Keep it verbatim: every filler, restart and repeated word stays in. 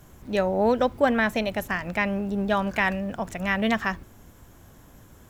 เดี๋ยวรบกวนมาเซ็นเอกสารกันยินยอมกันออกจากงานด้วยนะคะ